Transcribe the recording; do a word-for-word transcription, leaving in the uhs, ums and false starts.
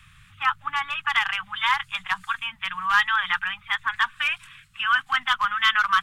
O sea, una ley para regular el transporte interurbano de la provincia de Santa Fe, que hoy cuenta con una normativa